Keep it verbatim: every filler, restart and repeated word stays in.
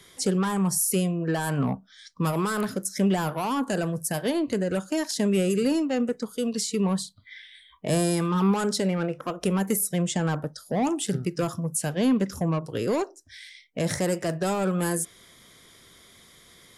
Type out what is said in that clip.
של מה הם עושים לנו, כלומר מה אנחנו צריכים להראות על המוצרים כדי להוכיח שהם יעילים והם בטוחים לשימוש. המון שנים, אני כבר כמעט עשרים שנה בתחום של פיתוח מוצרים בתחום הבריאות, חלק גדול מאז